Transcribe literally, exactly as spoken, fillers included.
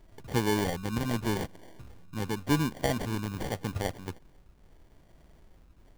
to the, uh, the manager, you know, that didn't enter into the second half of the